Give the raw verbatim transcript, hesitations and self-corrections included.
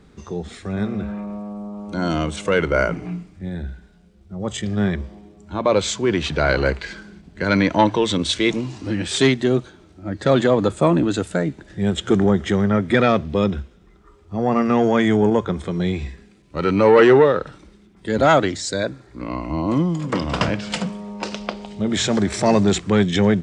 Uncle friend? No, I was afraid of that. Yeah. Now, what's your name? How about a Swedish dialect? Got any uncles in Sweden? Well, you see, Duke, I told you over the phone he was a fake. Yeah, it's good work, Joey. Now get out, bud. I want to know why you were looking for me. I didn't know where you were. Get out, he said. Oh, all right. Maybe somebody followed this bird, Joey.